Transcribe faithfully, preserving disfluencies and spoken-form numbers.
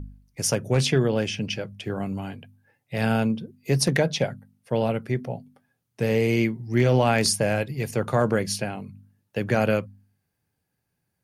It's like, what's your relationship to your own mind? And it's a gut check for a lot of people. They realize that if their car breaks down, they've got to